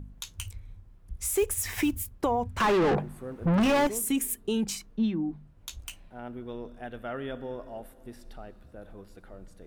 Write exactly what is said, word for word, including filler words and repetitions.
six feet tall tire near six inch E U. And we will add a variable of this type that holds the current state.